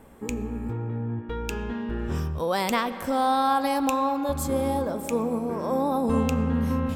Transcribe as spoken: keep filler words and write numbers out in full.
When I call him on the telephone,